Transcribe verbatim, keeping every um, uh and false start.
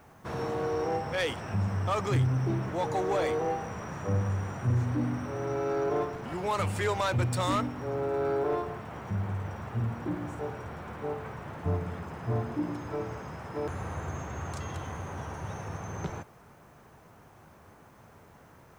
Hey, ugly, walk away. You want to feel my baton?